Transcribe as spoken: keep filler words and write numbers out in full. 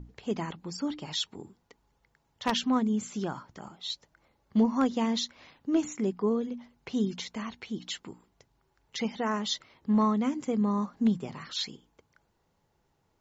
پدر بزرگش بود. چشمانی سیاه داشت. موهایش مثل گل پیچ در پیچ بود. چهرهش مانند ماه می درخشید.